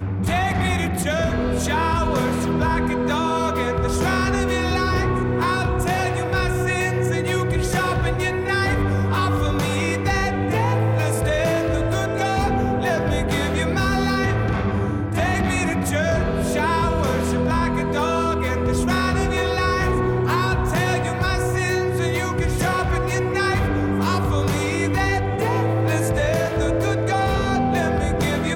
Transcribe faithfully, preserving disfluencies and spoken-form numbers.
Take me to church, I worship like a dog at the shrine of your light. I'll tell you my sins and you can sharpen your knife. Offer me that deathless death, the good God, let me give you my life. Take me to church, I worship like a dog at the shrine of your light. I'll tell you my sins and you can sharpen your knife. Offer me that deathless death, the good God, let me give you